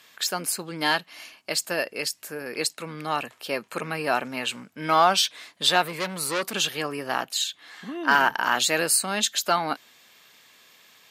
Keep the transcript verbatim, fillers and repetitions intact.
questão de sublinhar esta, este, este pormenor, que é por maior mesmo. Nós já vivemos outras realidades. Hum. Há, há gerações que estão